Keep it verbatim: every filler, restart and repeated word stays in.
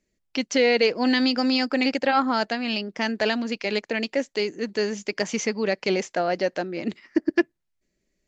Qué chévere. Un amigo mío con el que trabajaba también le encanta la música electrónica, estoy- entonces estoy casi segura que él estaba allá también.